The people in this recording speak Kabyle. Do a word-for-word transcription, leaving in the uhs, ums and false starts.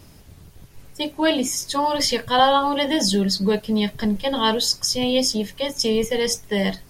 Tikwal itett ur as-yeqqar ara ula d azul seg wakken yeqqen kan ɣer usteqsi i as-yefka d tili tra s-d-terr.